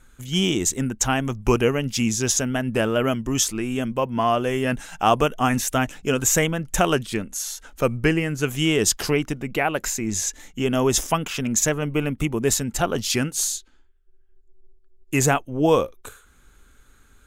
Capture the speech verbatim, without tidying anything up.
years in the time of Buddha and Jesus and Mandela and Bruce Lee and Bob Marley and Albert Einstein. You know, the same intelligence for billions of years created the galaxies, you know, is functioning, seven billion people. This intelligence is at work.